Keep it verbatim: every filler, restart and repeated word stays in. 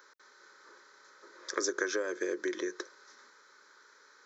закажи авиабилет